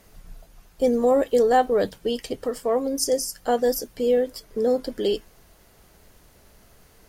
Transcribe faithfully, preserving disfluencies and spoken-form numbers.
In more elaborate weekly performances, others appeared, notably